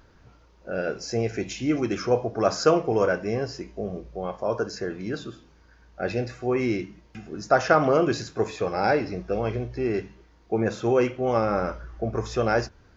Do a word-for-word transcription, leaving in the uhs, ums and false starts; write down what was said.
uh, sem efetivo e deixou a população coloradense com, com a falta de serviços, a gente foi, está chamando esses profissionais, então a gente começou aí com, a, com profissionais